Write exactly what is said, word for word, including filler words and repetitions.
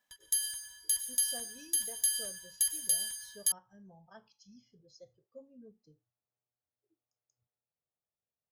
Toute sa vie, Berthold Spieler sera un membre actif de cette communauté.